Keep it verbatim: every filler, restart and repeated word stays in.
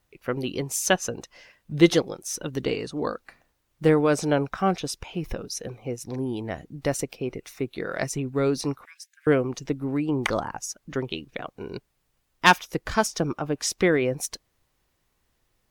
from the incessant vigilance of the day's work. There was an unconscious pathos in his lean, desiccated figure as he rose and crossed the room to the green glass drinking fountain. After the custom of experienced